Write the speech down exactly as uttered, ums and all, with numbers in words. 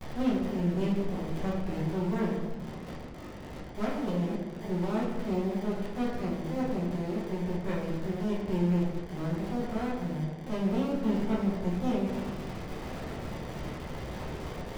为肯定我特别部分。One day, the Lord came to perfect perfectly in the grace to make him his wonderful partner, and then he comes to him.